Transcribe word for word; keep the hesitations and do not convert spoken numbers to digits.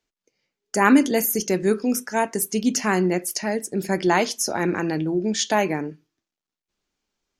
Damit lässt sich der Wirkungsgrad des digitalen Netzteils im Vergleich zu einem analogen steigern.